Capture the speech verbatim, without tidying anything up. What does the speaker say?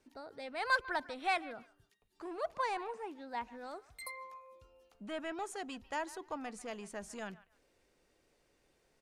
Debemos protegerlos. ¿Cómo podemos ayudarlos? Debemos evitar su comercialización.